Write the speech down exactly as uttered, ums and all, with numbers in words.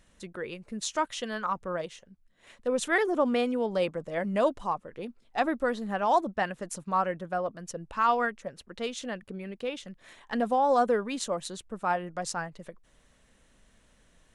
degree in construction and operation. There was very little manual labor there, no poverty. Every person had all the benefits of modern developments in power, transportation, and communication, and of all other resources provided by scientific